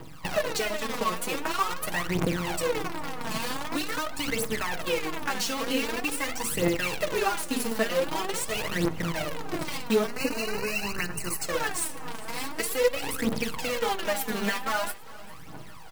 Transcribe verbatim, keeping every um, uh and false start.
but the gender equality at the heart of everything we do. We can't do this without you, and shortly you're going to be sent a survey that we ask you to fill in honestly and openly. Your opinion really matters to us. The survey is completely anonymous and will never ask